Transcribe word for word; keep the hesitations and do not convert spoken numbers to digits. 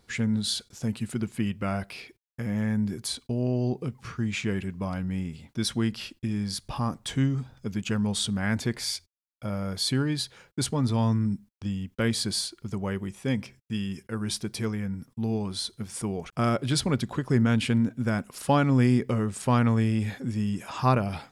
Thank you for the feedback, and it's all appreciated by me. This week is part two of the General Semantics uh, series. This one's on the basis of the way we think, the Aristotelian laws of thought. Uh, I just wanted to quickly mention that finally, oh finally, the Hara